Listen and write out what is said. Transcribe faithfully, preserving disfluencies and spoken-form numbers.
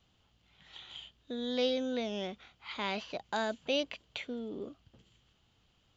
Lily has a big toe.